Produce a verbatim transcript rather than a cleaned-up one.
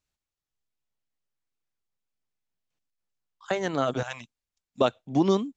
Aynen abi, hani bak bunun